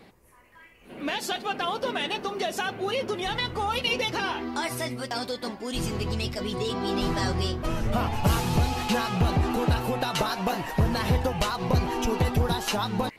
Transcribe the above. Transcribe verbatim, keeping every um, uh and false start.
मैं सच बताऊं तो मैंने तुम जैसा पूरी दुनिया में कोई नहीं देखा। और सच बताऊं तो तुम पूरी जिंदगी में कभी देख भी नहीं पाओगे। हाँ, बात बंद, नाक बंद, खोटा खोटा बात बंद, बनना है तो बाप बंद, छोटे थोड़ा शाप बंद।